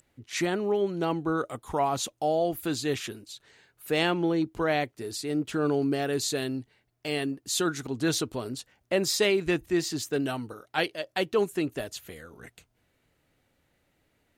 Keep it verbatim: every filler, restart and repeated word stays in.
general number across all physicians, family practice, internal medicine, and surgical disciplines, and say that this is the number. I, I don't think that's fair, Rick.